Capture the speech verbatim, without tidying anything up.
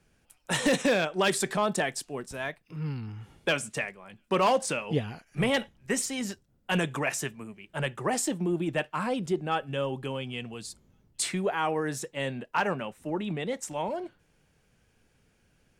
Life's a contact sport, Zach. Mm. That was the tagline. But also, yeah. man, this is an aggressive movie. An aggressive movie that I did not know going in was two hours and, I don't know, forty minutes long?